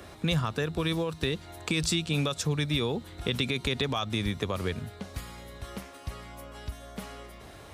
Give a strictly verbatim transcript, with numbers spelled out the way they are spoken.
আপনি হাতের পরিবর্তে কেচি কিংবা ছুরি দিয়েও এটিকে কেটে বাদ দিয়ে দিতে পারবেন।